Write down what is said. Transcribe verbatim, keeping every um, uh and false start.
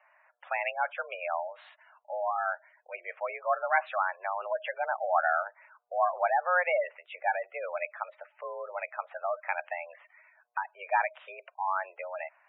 planning out your meals, or wait before you go to the restaurant, knowing what you're going to order, or whatever it is that you got to do when it comes to food, when it comes to those kind of things, uh, you got to keep on doing it.